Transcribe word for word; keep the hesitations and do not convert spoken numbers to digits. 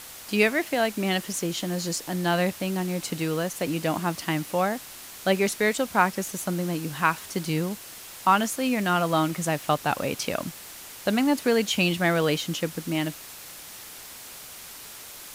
Do you ever feel like manifestation is just another thing on your to-do list that you don't have time for? Like your spiritual practice is something that you have to do? Honestly, you're not alone because I felt that way too. Something that's really changed my relationship with manifestation